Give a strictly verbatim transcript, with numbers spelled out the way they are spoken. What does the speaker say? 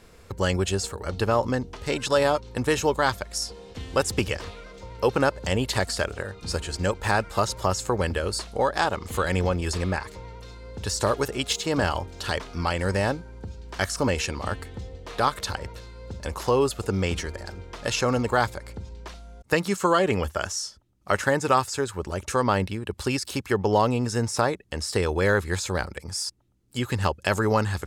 Languages for web development, page layout, and visual graphics. Let's begin. Open up any text editor, such as Notepad plus plus for Windows or Atom for anyone using a Mac. To start with H T M L, type minor than, exclamation mark, doctype, and close with a major than, as shown in the graphic. Thank you for writing with us. Our transit officers would like to remind you to please keep your belongings in sight and stay aware of your surroundings. You can help everyone have a